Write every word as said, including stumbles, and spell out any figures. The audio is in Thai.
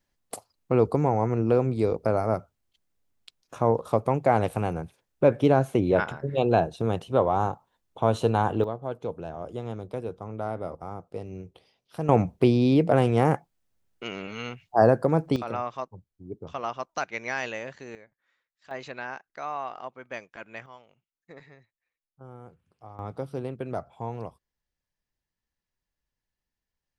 เราก็มองว่ามันเริ่มเยอะไปแล้วแบบเขาเขาต้องการอะไรขนาดนั้นแบบกีฬาสีอะใช่ทุกโรงเรียนแหละใช่ไหมที่แบบว่าพอชนะหรือว่าพอจบแล้วยังไงมันก็จะต้องได้แบบว่าเป็นขนมปี๊บอะไรเงี้ยอืม ใช่แล้วก็มาตีกันของเราเขาขนมปี๊บเหรอของเราเขาตัดกันง่ายเลยก็คือใครชนะก็เอาไปแบ่งกันในห้อง อ่าอ่าก็คือเล่นเป็นแบบห้องเหรอ